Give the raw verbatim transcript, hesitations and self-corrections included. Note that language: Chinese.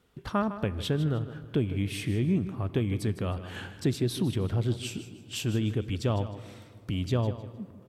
它本身呢，对于学运啊，对于这个这些诉求，它是持持的一个比较比较